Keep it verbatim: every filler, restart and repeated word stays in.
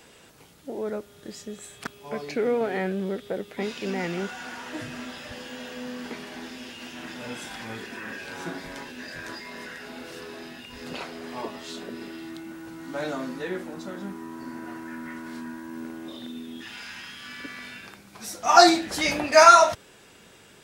What up, this is Arturo and we're about to prank Emmanuel. Oh shit. Emmanuel, do you have your phone charger? ¡Ay, chingado!